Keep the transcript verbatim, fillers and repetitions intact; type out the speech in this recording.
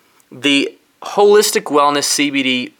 The Holistic Wellness C B D